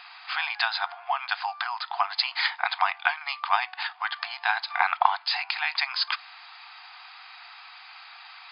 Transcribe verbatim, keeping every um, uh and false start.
really does have wonderful build quality, and my only gripe would be that an articulating script